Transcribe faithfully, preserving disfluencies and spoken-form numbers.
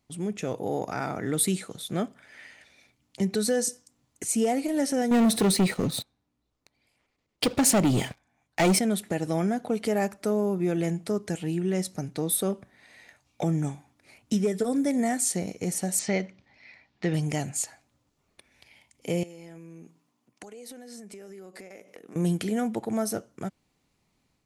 mucho o a los hijos, ¿no? Entonces, si alguien le hace daño a nuestros hijos, ¿qué pasaría? ¿Ahí se nos perdona cualquier acto violento, terrible, espantoso o no? ¿Y de dónde nace esa sed de venganza? Eh, por eso en ese sentido digo que me inclino un poco más a, a